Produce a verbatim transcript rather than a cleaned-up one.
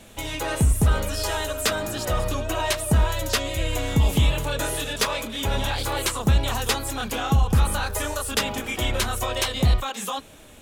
Es ist zwanzig einundzwanzig, doch du bleibst ein G. Auf jeden Fall bist du dir treu geblieben. Ja, ich weiß es, auch wenn dir halt sonst niemand glaubt. Krasse Aktion, dass du dem Typ gegeben hast. Wollte er dir etwa die Sonne...